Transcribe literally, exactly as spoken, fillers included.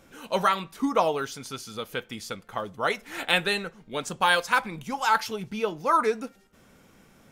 around two dollars since this is a fifty cent card, right? And then once a buyout's happening, you'll actually be alerted